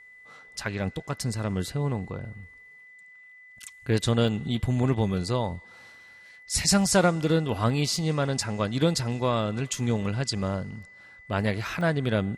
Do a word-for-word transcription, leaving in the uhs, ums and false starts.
자기랑 똑같은 사람을 세우는 거예요. 그래서 저는 이 본문을 보면서 세상 사람들은 왕이 신임하는 장관, 이런 장관을 중용을 하지만 만약에 하나님이란